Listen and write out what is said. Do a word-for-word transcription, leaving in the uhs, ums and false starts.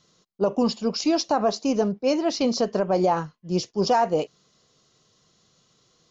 La construcció està bastida en pedra sense treballar, disposada